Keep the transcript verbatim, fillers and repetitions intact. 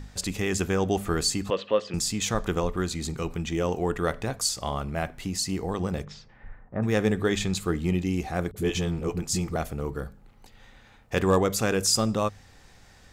S D K is available for C plus plus and C sharp developers using OpenGL or DirectX on Mac, P C, or Linux. And we have integrations for Unity, Havoc Vision, OpenScene, Graph, and Ogre. Head to our website at sundog.